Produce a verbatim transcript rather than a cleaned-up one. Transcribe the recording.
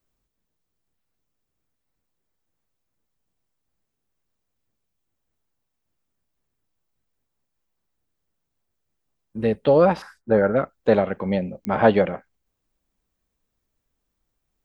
De todas, de verdad, te la recomiendo. Vas a llorar.